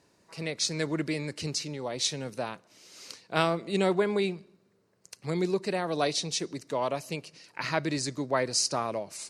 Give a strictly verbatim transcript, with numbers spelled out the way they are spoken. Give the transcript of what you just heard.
connection, there would have been the continuation of that. Um, you know, when we when we look at our relationship with God, I think a habit is a good way to start off.